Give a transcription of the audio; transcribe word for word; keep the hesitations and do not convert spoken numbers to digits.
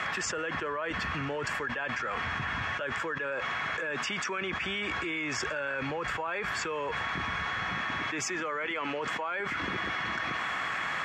to select the right mode for that drone. Like for the uh, T twenty P is uh, mode five, so this is already on mode five.